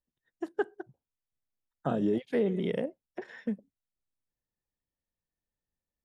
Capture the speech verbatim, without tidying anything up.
हाँ, यही पहेली है।